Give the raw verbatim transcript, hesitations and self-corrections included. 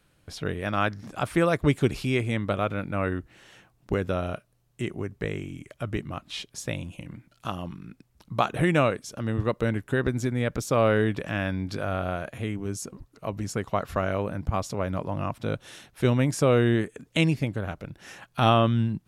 Three, and I I feel like we could hear him, but I don't know whether it would be a bit much seeing him. Um, but who knows? I mean, we've got Bernard Cribbins in the episode, and uh, he was obviously quite frail and passed away not long after filming, so anything could happen. Um,